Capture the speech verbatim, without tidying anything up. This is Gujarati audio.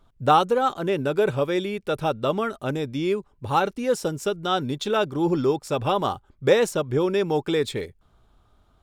દાદરા અને નગર હવેલી તથા દમણ અને દીવ ભારતીય સંસદના નીચલા ગૃહ લોકસભામાં બે સભ્યોને મોકલે છે.